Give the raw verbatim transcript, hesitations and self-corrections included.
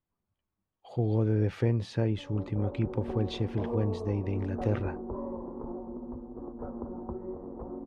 Jugó de defensa y su último equipo fue el Sheffield Wednesday de Inglaterra.